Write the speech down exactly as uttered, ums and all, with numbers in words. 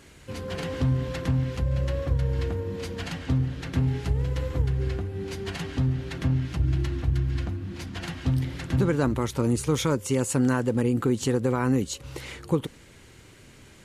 Dobar dan, poštovani slušalci, ja sam Nada Marinković-Radovanović. Kultur...